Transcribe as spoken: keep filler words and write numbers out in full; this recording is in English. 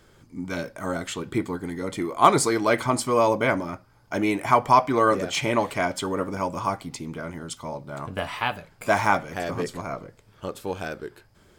that are actually people are going to go to. Honestly, like Huntsville, Alabama. I mean, how popular are yeah. the Channel Cats or whatever the hell the hockey team down here is called now? The Havoc. The Havoc. Havoc. The Huntsville Havoc. Huntsville Havoc.